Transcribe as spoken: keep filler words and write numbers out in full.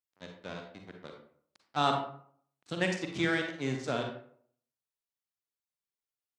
That, uh, he's very clever. Um, so next to Kieran is uh,